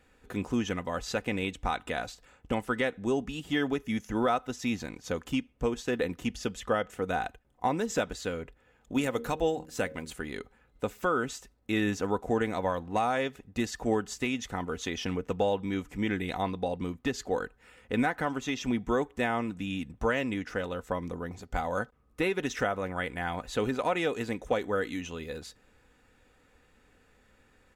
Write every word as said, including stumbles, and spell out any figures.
Conclusion of our Second Age podcast. Don't forget, we'll be here with you throughout the season, so keep posted and keep subscribed for that. On this episode, we have a couple segments for you. The first is a recording of our live Discord stage conversation with the Bald Move community on the Bald Move Discord. In that conversation, we broke down the brand new trailer from The Rings of Power. David is traveling right now, so his audio isn't quite where it usually is.